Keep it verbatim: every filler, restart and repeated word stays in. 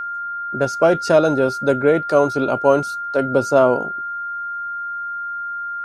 Despite challenges, the Great Council appoints Tegbessou.